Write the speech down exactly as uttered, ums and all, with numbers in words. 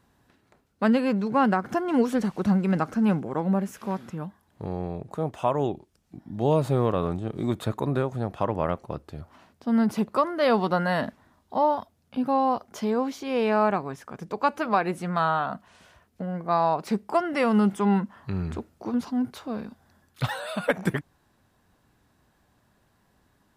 만약에 누가 낙타님 옷을 잡고 당기면 낙타님은 뭐라고 말했을 것 같아요? 어, 그냥 바로 뭐 하세요? 라든지 이거 제 건데요? 그냥 바로 말할 것 같아요. 저는 제 건데요 보다는 어, 이거 제 옷이에요 라고 했을 것 같아요. 똑같은 말이지만 뭔가 제 건데요는 좀 음. 조금 상처예요. 네.